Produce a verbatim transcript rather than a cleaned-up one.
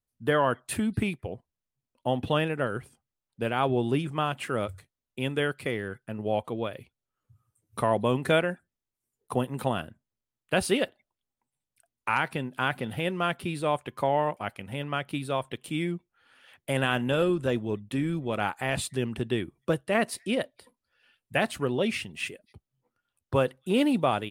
there are two people on planet Earth that I will leave my truck in their care and walk away. Carl Bonecutter, Quentin Klein. That's it. I can I can hand my keys off to Carl. I can hand my keys off to Q, and I know they will do what I ask them to do. But that's it. That's relationship. But anybody